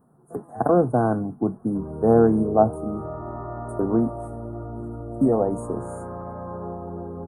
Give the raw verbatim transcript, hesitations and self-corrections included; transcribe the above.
The caravan would be very lucky to reach the oasis.